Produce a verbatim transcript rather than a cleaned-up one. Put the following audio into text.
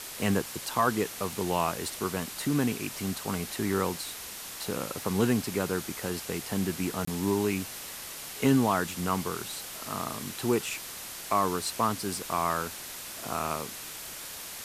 and that the target of the law is to prevent too many eighteen, twenty-two-year-olds to, from living together because they tend to be unruly in large numbers, um, to which our responses are, uh,